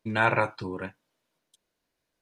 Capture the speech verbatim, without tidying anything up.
narratore